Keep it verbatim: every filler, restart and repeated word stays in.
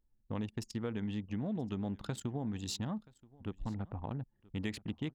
Dans les festivals de musique du monde, on demande très souvent aux musiciens de prendre la parole et d'expliquer